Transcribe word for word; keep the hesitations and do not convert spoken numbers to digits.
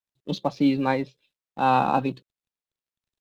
uns passeios mais uh, aventureiros.